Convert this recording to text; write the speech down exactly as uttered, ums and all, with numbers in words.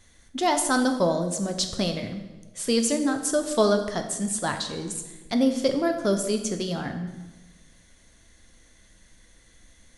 Dress on the whole is much plainer. Sleeves are not so full of cuts and slashes, and they fit more closely to the arm.